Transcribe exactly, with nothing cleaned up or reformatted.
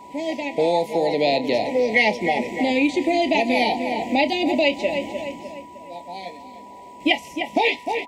Probably back or for the bad guy. A little gas money. No, you should probably back off. My dog will bite you. Yes, yes. Hey, hey.